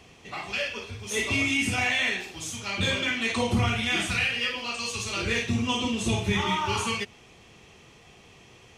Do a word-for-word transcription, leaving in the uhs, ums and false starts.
Et dit Israël, eux-mêmes ne comprennent rien. Retournons d'où nous sommes venus.